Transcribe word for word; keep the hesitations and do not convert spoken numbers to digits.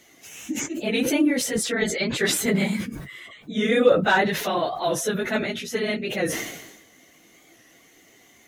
Anything your sister is interested in, you by default also become interested in because